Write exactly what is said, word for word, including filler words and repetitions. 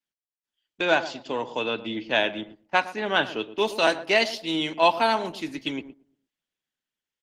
ببخشید تو رو خدا دیر کردیم، تقصیر من شد. دو ساعت گشتیم، آخرم اون چیزی که می